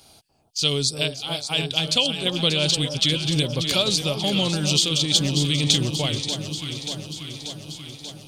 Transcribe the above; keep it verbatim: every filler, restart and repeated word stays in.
So is, I, I, I told everybody last week that you had to do that because the homeowners association you're moving into requires it.